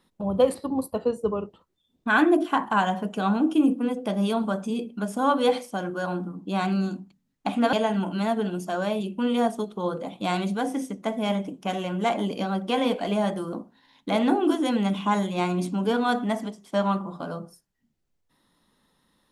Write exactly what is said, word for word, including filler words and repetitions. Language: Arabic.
هو ده اسلوب مستفز برضو. عندك حق على فكرة، ممكن يكون التغيير بطيء بس هو بيحصل برضه يعني. احنا الرجالة المؤمنة بالمساواة يكون ليها صوت واضح، يعني مش بس الستات هي اللي تتكلم، لا ال- الرجالة يبقى ليها دور، لأنهم جزء من الحل يعني، مش مجرد ناس بتتفرج وخلاص.